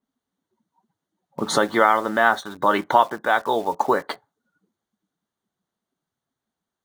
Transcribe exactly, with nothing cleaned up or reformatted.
Looks like you're out of the Masters, buddy. Pop it back over, quick.